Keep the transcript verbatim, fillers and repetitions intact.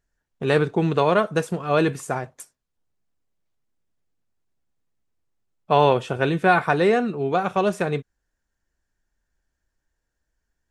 اللي هي بتكون مدوره، ده اسمه قوالب الساعات. اه شغالين فيها حاليا وبقى خلاص يعني.